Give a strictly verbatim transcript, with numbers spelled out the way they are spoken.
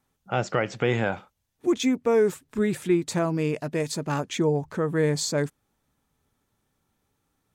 Uh, it's great to be here. Would you both briefly tell me a bit about your careers so far?